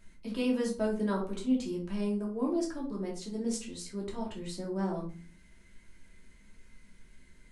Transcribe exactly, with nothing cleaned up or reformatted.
It gave us both an opportunity of paying the warmest compliments to the mistress who had taught her so well.